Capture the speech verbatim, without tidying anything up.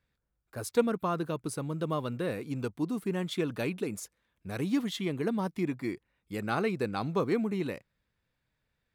Customer பாதுகாப்பு சம்பந்தமா வந்த இந்த புது ஃபினான்ஷியல் கைட்லைன்ஸ் நறைய விஷயங்கள மாத்திருக்கு, என்னால இத நம்பவே முடியல.